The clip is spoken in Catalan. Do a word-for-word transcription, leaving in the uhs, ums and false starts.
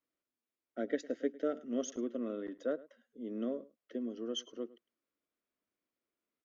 Aquest efecte no ha sigut analitzat i no té mesures correctores.